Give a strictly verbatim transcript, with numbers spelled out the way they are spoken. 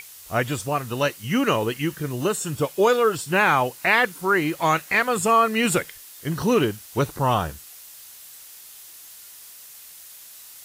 I just wanted to let you know that you can listen to Oilers Now ad-free on Amazon Music, included with Prime.